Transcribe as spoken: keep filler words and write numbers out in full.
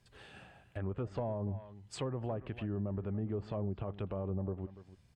And with a song, sort of like if you remember the Migos song we talked about a number of weeks